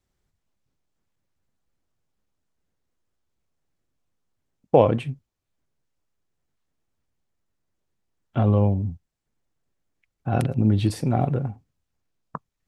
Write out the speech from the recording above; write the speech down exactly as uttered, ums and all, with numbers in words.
Pode. Alô, cara, não me disse nada.